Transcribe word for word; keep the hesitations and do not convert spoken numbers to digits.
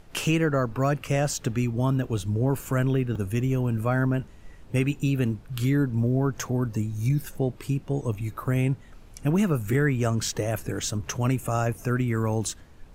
catered our broadcast to be one that was more friendly to the video environment, maybe even geared more toward the youthful people of Ukraine. And we have a very young staff there, some twenty-five, thirty-year-olds